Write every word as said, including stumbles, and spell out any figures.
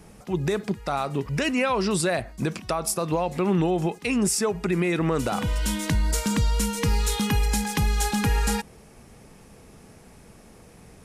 o deputado Daniel José, deputado estadual pelo Novo, em seu primeiro mandato.